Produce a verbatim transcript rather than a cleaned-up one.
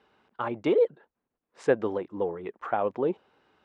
"I did," said the late laureate proudly.